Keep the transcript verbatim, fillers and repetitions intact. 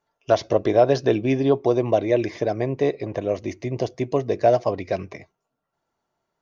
Las propiedades del vidrio pueden variar ligeramente entre los distintos tipos de cada fabricante.